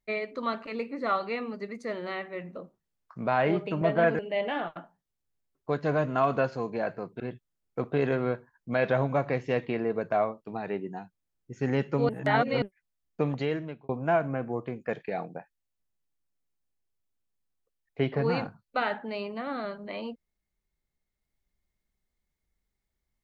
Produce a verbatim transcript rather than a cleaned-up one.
ए, तुम अकेले क्यों जाओगे, मुझे भी चलना है फिर तो। भाई बोटिंग तुम करना अगर पसंद है ना। कुछ अगर नौ दस हो गया तो फिर तो फिर मैं रहूंगा कैसे अकेले, बताओ तुम्हारे बिना। इसलिए तुम कोई यार नहीं। तुम जेल में घूमना और मैं बोटिंग करके आऊंगा। ठीक है ना? कोई बात नहीं ना। नहीं।